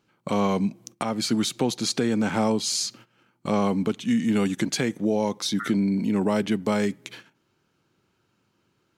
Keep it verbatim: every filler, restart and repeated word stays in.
Um, obviously, we're supposed to stay in the house, um, but you you know you can take walks, you can you know ride your bike.